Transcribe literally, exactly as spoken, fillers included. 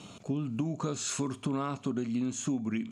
Col duca sfortunato degli insubri